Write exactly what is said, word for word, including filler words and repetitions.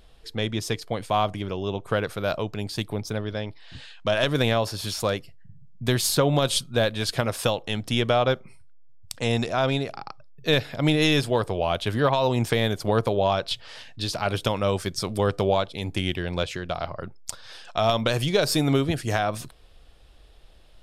maybe a six point five to give it a little credit for that opening sequence and everything. But everything else is just like, there's so much that just kind of felt empty about it. And I mean, eh, I mean, it is worth a watch. If you're a Halloween fan, it's worth a watch. Just, I just don't know if it's worth the watch in theater unless you're a diehard. Um, but have you guys seen the movie? If you have,